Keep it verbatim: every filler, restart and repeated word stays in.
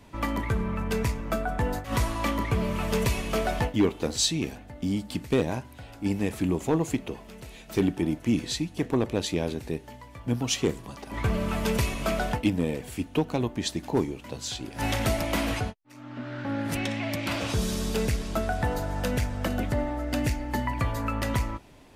Η ορτανσία ή η κηπαία είναι φυλλοβόλο φυτό. Θέλει περιποίηση και πολλαπλασιάζεται με μοσχεύματα. Είναι φυτό καλοπιστικό η ορτανσία.